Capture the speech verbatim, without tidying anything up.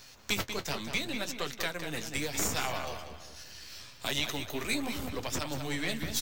Pisco también en Alto del Carmen el día sábado. Allí concurrimos, lo pasamos muy bien.